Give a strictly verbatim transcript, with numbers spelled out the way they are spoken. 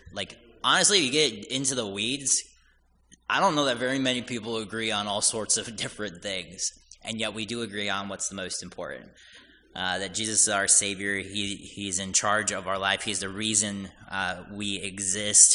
like, honestly, if you get into the weeds, I don't know that very many people agree on all sorts of different things, and yet we do agree on what's the most important. Uh, that Jesus is our Savior. He He's in charge of our life. He's the reason uh, we exist.